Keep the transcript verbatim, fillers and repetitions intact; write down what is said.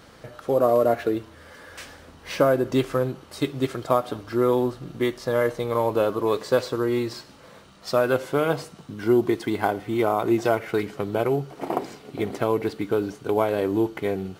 photo I would actually show the different different types of drills, bits and everything, and all the little accessories. So the first drill bits we have here, these are actually for metal. You can tell just because the way they look and